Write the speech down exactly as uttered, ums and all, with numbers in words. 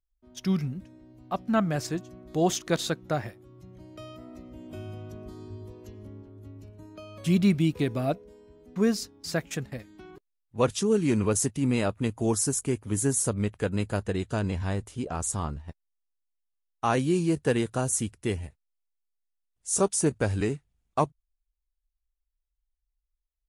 Student अपना message post कर सकता है। जीडीबी के बाद क्विज सेक्शन है। वर्चुअल यूनिवर्सिटी में अपने कोर्सेज के क्विजेज सबमिट करने का तरीका निहायत ही आसान है। आइए ये तरीका सीखते हैं। सबसे पहले अब